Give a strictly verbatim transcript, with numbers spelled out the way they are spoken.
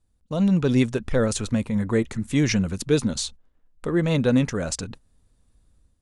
London believed that Paris was making a great confusion of its business, but remained uninterested.